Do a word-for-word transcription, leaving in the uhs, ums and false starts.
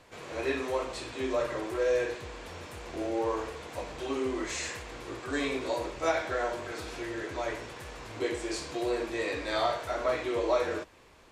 I didn't want to do like a red or a bluish or green on the background because I figure it might make this blend in. Now I, I might do a lighter